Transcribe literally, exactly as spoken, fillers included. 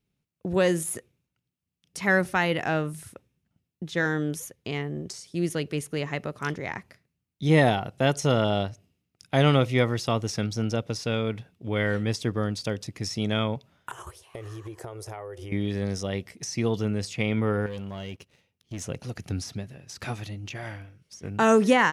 was terrified of germs, and he was like basically a hypochondriac. Yeah, that's a... I don't know if you ever saw the Simpsons episode where Mister Burns starts a casino. Oh, yeah. And he becomes Howard Hughes and is like sealed in this chamber, and like he's like, look at them Smithers, covered in germs. And, oh, yeah.